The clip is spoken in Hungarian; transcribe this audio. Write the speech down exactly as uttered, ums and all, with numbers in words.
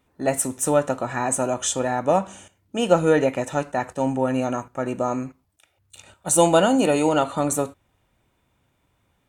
Lecuccoltak a házalak sorába, míg a hölgyeket hagyták tombolni a nappaliban. Azonban annyira jónak hangzott,